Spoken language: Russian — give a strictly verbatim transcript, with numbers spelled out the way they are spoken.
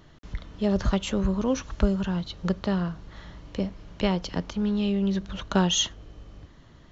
я вот хочу в игрушку поиграть гта пять а ты меня ее не запускашь